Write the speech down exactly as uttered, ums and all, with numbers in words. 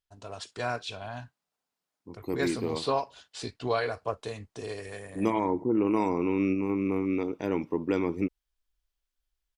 andare alla spiaggia, eh? Ho Per questo non capito. so se tu hai la patente. No, quello no, non, non- non- era un problema che